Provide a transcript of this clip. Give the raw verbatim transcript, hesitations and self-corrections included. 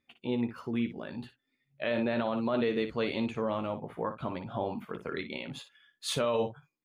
in Cleveland. And then on Monday, they play in Toronto before coming home for three games. So